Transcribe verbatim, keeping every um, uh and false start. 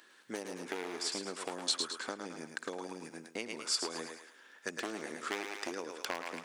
Men in various uniforms were coming and going in an aimless way, and doing a great deal of talking.